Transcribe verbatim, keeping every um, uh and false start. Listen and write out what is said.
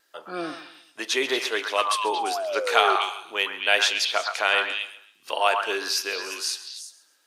Mm. The G D three Club Sport was the car when Nations Cup came. Vipers, there was